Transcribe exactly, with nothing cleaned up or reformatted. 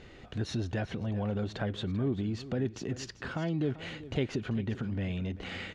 This is definitely one of those types of movies, but it's it's kind of takes it from a different vein. It